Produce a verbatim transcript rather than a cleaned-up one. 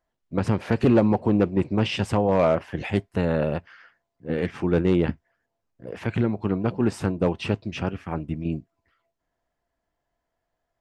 مثلا فاكر لما كنا بنتمشى سوا في الحتة الفلانية؟ فاكر لما كنا بناكل السندوتشات مش عارف عند مين؟